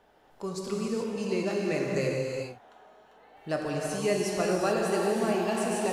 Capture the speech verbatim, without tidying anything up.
construido ilegalmente. La policía disparó balas de goma y gases